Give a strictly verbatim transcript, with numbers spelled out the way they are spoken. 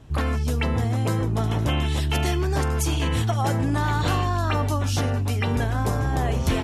Дилемма в темноті одна божевільна.